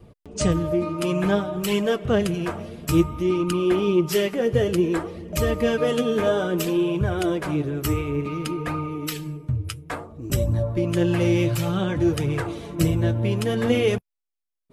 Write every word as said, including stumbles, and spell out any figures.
ಚಲ್ವಿ ನಿನ್ನ ನೆನಪಲಿ ಇದ್ದೀನಿ ಜಗದಲ್ಲಿ, ಜಗವೆಲ್ಲ ನೀನಾಗಿರುವೆ. ನೆನಪಿನಲ್ಲೇ ಹಾಡುವೆ, ನೆನಪಿನಲ್ಲೇ